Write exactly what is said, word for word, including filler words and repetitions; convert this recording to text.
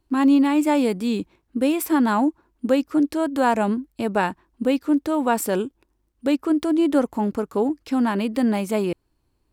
मानिनाय जायो दि बे सानाव बैकुन्ठ द्वारम एबा बैकुन्ठ वासल, बैकुन्ठनि दरखं फोरखौ खेवनानै दोननाय जायो।